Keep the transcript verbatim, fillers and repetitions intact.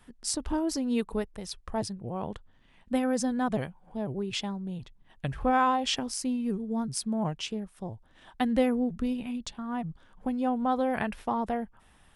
supposing you quit this present world, there is another where we shall meet, and where I shall see you once more cheerful, and there will be a time when your mother and father